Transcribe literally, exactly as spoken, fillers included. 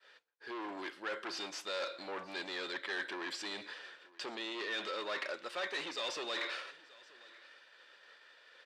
who represents that more than any other character we've seen to me. And uh, like the fact that he's also like